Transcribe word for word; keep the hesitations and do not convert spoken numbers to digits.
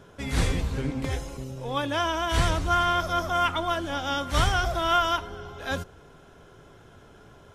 ولا ضاع ولا ضاع